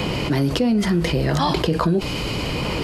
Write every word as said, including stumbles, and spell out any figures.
많이 껴있는 상태예요. 이렇게 거목